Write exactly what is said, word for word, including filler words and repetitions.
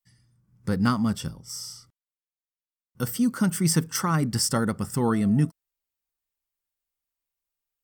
but not much else. A few countries have tried to start up a thorium nuclear